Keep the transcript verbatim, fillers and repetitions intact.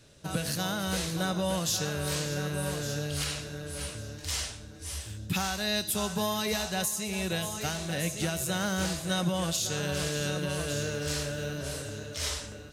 بخند نباشه، پر تو باید اسیر غم گزند نباشه.